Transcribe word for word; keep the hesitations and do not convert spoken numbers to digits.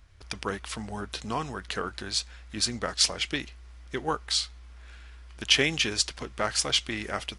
the break from word to non-word characters using backslash b. It works. The change is to put backslash b after